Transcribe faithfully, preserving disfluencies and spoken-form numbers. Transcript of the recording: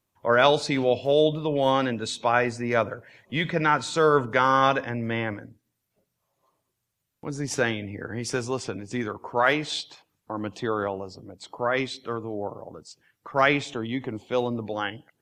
or else he will hold to the one and despise the other. You cannot serve God and mammon. What is he saying here? He says, listen, it's either Christ or materialism. It's Christ or the world. It's Christ or you can fill in the blank.